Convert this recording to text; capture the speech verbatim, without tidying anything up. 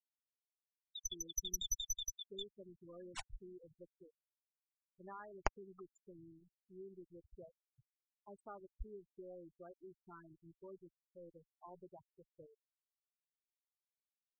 Faith and glorious tree of victory. And I, the king of Spain, wounded with guilt, I saw the tree of joy brightly shine in gorgeous clothing, all bedecked with faith.